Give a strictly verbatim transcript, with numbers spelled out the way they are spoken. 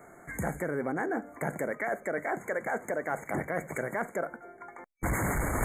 Cáscara de banana. Cáscara, cáscara, cáscara, cáscara, cáscara, cáscara, cáscara, cáscara.